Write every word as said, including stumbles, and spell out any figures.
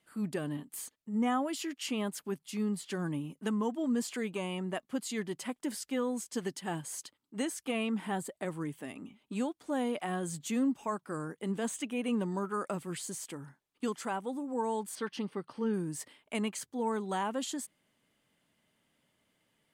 whodunits. Now is your chance with June's Journey, the mobile mystery game that puts your detective skills to the test. This game has everything. You'll play as June Parker investigating the murder of her sister. You'll travel the world searching for clues and explore lavish